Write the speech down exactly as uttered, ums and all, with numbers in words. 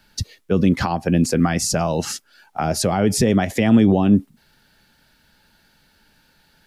building confidence in myself. Uh, so I would say my family won.